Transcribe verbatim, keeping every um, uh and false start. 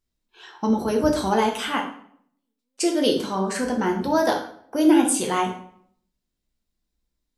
我们回过头来看，这个里头说的蛮多的，归纳起来。